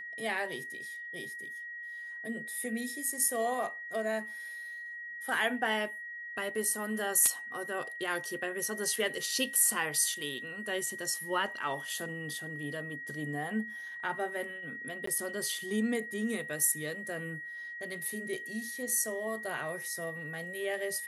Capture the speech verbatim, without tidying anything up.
Ja, richtig, richtig. Und für mich ist es so, oder vor allem bei, bei besonders, oder ja, okay, bei besonders schweren Schicksalsschlägen, da ist ja das Wort auch schon, schon wieder mit drinnen. Aber wenn, wenn besonders schlimme Dinge passieren, dann, dann empfinde ich es so, oder auch so mein näheres